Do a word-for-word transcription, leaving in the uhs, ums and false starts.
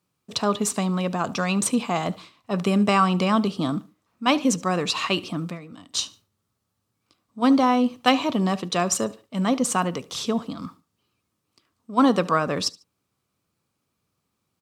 told his family about dreams he had of them bowing down to him made his brothers hate him very much. One day, they had enough of Joseph, and they decided to kill him. One of the brothers